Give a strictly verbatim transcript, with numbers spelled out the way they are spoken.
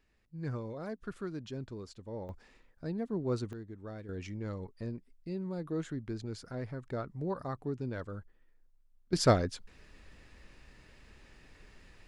No, I prefer the gentlest of all. I never was a very good rider, as you know, and in my grocery business I have got more awkward than ever. Besides,